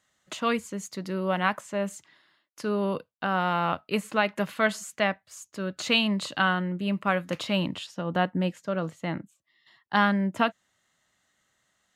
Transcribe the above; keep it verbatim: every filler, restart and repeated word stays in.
choices to do and access to uh, it's like the first steps to change and being part of the change. So that makes total sense. And talk